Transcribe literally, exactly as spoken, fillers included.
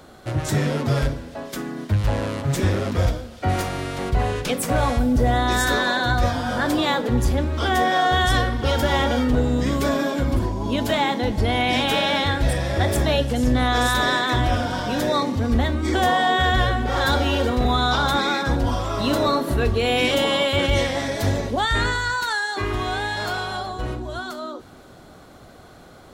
Timber, timber. It's going down. It's going down. I'm yelling timber. I'm yelling timber. You better move. You better, move. You better dance. You better Let's make a night. You won't remember. You won't remember. I'll be the one. Be the one. You won't forget.